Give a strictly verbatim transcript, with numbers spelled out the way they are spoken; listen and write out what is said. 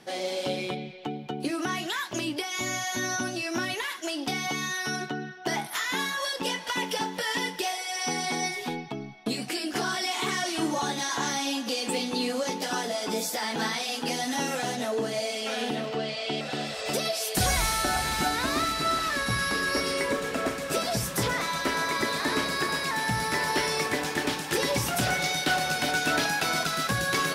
You might knock me down, you might knock me down, but I will get back up again. You can call it how you wanna, I ain't giving you a dollar this time, I ain't gonna run away. Run away. This time, this time, this time.